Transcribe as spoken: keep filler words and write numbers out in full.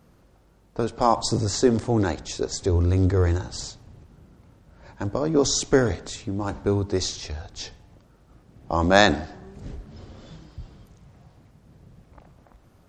those parts of the sinful nature that still linger in us. And by your Spirit, you might build this church. Amen.